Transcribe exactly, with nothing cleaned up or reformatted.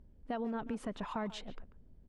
That will not be such a hardship.